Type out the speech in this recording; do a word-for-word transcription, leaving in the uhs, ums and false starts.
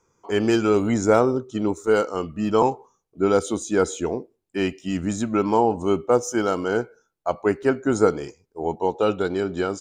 Émile Rizal qui nous fait un bilan de l'association et qui visiblement veut passer la main après quelques années. Reportage Daniel Diaz.